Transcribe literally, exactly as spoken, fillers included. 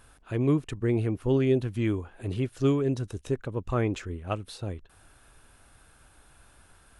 I moved to bring him fully into view, and he flew into the thick of a pine tree, out of sight.